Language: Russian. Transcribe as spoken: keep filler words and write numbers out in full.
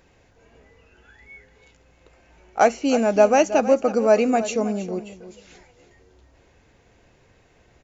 афина давай с тобой поговорим о чем нибудь